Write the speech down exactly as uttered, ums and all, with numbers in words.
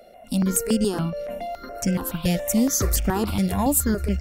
in this video. Do not forget to subscribe and also click